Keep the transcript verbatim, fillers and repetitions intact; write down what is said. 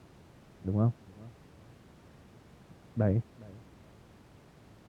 đúng không? Đấy.